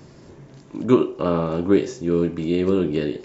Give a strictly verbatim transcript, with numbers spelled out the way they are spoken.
good uh grades you will be able to get it